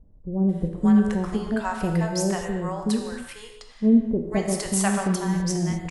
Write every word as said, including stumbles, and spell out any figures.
One of the clean, One of the clean coffee cups that had rolled to her feet, rinsed it several times, and then